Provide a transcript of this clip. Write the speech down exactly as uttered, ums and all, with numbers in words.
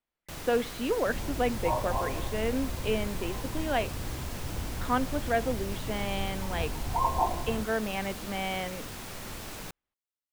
So she works with like big corporations in basically like conflict resolution, like anger management,